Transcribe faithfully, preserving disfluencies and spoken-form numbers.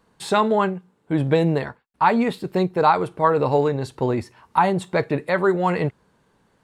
someone who's been there. I used to think that I was part of the holiness police. I inspected everyone and